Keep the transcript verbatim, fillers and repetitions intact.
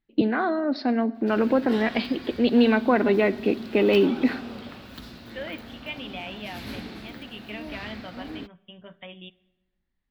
Y nada, o sea, no, no lo puedo terminar. Es que ni, ni me acuerdo ya que, que leí. Yo de chica ni leía, o sea, imagínate que creo que ahora en total tengo cinco o seis libros.